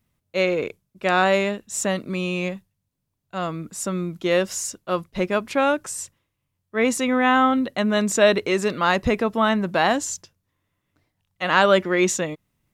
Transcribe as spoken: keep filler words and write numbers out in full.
a guy sent me um, some gifs of pickup trucks racing around and then said, "Isn't my pickup line the best?" And I like racing.